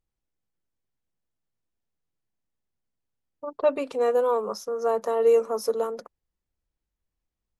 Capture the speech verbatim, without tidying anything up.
Tabii ki neden olmasın? Zaten Reel hazırlandık.